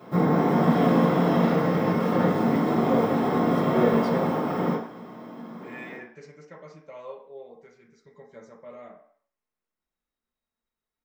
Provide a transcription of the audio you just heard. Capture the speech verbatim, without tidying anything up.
Eh, ¿te sientes capacitado o te sientes con confianza para